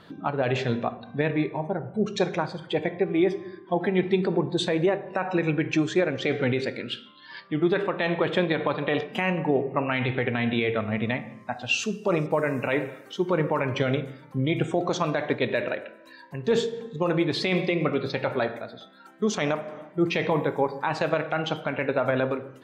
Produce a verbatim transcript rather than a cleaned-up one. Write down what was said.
are the additional part, where we offer a booster classes, which effectively is how can you think about this idea that little bit juicier and save twenty seconds. You do that for ten questions, your percentile can go from ninety-five to ninety-eight or ninety-nine. That's a super important drive, super important journey. You need to focus on that to get that right. And this is going to be the same thing but with a set of live classes. Do sign up, do check out the course. As ever, tons of content is available.